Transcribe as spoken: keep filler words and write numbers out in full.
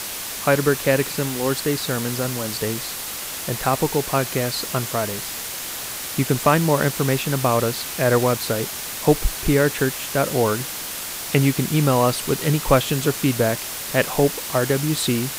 Heidelberg Catechism Lord's Day sermons on Wednesdays, and topical podcasts on Fridays. You can find more information about us at our website, hope p r church dot org, and you can email us with any questions or feedback at hope r w c